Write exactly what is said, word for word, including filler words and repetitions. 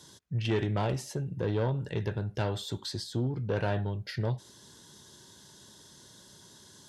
Gieri Meissen da Glion ei daventaus successur da Raimund Schnott.